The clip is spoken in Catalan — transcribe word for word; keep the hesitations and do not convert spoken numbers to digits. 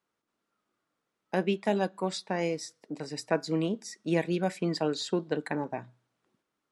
Habita la costa est dels Estats Units i arriba fins al sud del Canadà.